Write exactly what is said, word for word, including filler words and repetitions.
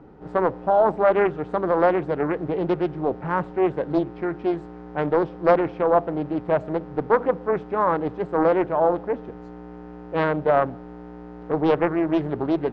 some of Paul's letters or some of the letters that are written to individual pastors that lead churches, and those letters show up in the New Testament. The book of First John is just a letter to all the Christians. And um, we have every reason to believe that